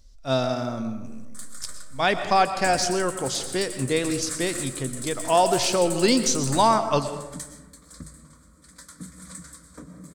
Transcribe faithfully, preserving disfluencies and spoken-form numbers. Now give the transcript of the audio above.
um, my podcast, Lyrical Spit and Daily Spit. You can get all the show links as long as